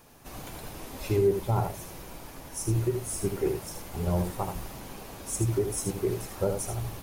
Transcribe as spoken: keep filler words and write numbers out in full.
She replies, "Secrets, secrets are no fun. Secret, secrets hurt some."